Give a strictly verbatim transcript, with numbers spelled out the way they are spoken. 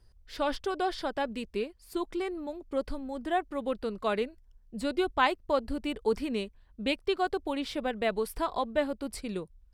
ষষ্ঠদশ শতাব্দীতে সুক্লেনমুং প্রথম মুদ্রার প্রবর্তন করেন, যদিও পাইক পদ্ধতির অধীনে ব্যক্তিগত পরিষেবার ব্যবস্থা অব্যাহত ছিল।